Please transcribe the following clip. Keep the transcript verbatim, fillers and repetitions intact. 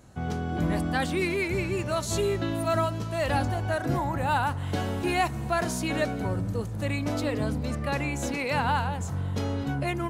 Un estallido sin fronteras de ternura y esparciré por tus trincheras mis caricias en un